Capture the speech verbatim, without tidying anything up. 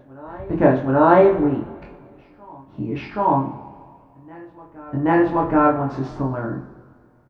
Because when I am weak, He is strong. And that is what God wants us to learn.